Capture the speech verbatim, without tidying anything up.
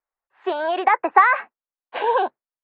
新入りだってさ。